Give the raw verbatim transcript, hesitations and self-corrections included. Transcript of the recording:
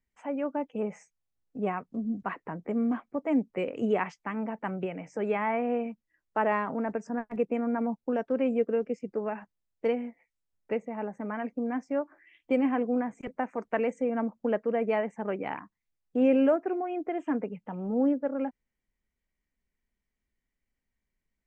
Hatha yoga que es ya bastante más potente, y Ashtanga también, eso ya es para una persona que tiene una musculatura, y yo creo que si tú vas tres veces a la semana al gimnasio, tienes alguna cierta fortaleza y una musculatura ya desarrollada. Y el otro muy interesante, que está muy de relación